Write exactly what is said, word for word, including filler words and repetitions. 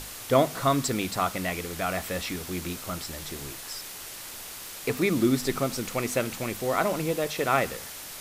Don't come to me talking negative about F S U if we beat Clemson in two weeks. If we lose to Clemson twenty-seven twenty-four, I don't want to hear that shit either.